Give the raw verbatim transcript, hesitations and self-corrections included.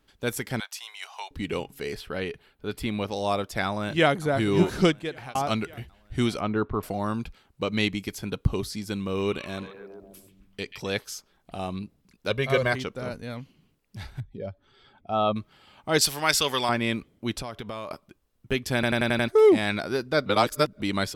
That's the kind of team you hope you don't face, right? The team with a lot of talent. Yeah, exactly. Who, who could get hot. Under, yeah. Who's underperformed, but maybe gets into postseason mode and it clicks. Um, that'd be a good matchup, that, though. Yeah. yeah. Um, all right, so for my silver lining, we talked about Big Ten, and that, that, that'd be my